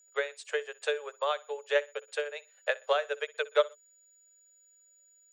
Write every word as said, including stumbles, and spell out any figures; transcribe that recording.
Grant's Treasure two with Michael Jackman turning and play the victim got